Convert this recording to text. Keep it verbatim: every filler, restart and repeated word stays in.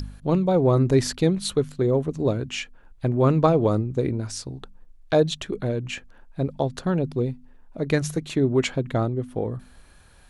One by one they skimmed swiftly over the ledge, and one by one they nestled, edge to edge, and alternately, against the cube which had gone before.